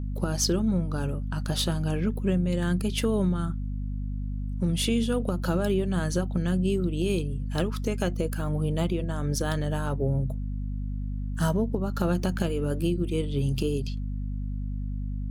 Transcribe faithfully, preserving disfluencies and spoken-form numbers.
kwasira omu ngaro akashanga riri kuremera nk'ekyoma. Omushaija ogwo akaba ariyo naaza kunaga ihuri eri arikuteekateeka ngu haine ariyo naamuzaanira aha bwongo ahabw'okuba akaba atakareebaga ihuri eriri nk'eri.